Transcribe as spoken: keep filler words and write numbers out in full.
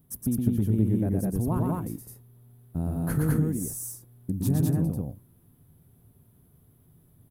speech or behavior that is polite, uh, courteous, gentle,